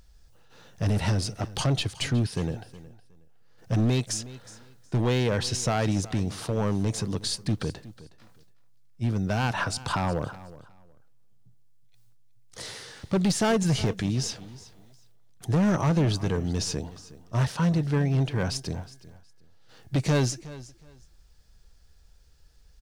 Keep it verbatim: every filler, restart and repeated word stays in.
And it has a punch of truth in it, and makes the way our society is being formed, makes it look stupid. Even that has power. But besides the hippies, there are others that are missing. I find it very interesting, because